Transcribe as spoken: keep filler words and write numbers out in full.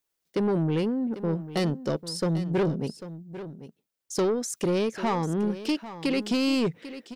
til mumling og endte opp som brumming. Så skrek hanen kikkeliky,